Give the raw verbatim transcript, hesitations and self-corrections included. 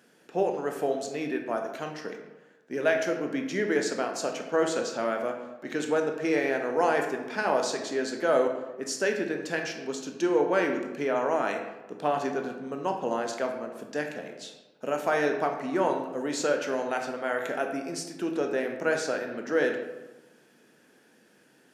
Important reforms needed by the country. The electorate would be dubious about such a process, however, because when the P A N arrived in power six years ago, its stated intention was to do away with the P R I, the party that had monopolized government for decades. Rafael Pampillon, a researcher on Latin America at the Instituto de Empresa in Madrid,